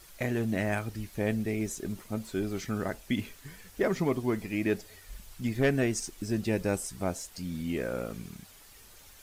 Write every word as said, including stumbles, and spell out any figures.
L N R, die Fandays im französischen Rugby. Wir haben schon mal drüber geredet. Die Fandays sind ja das, was die ähm,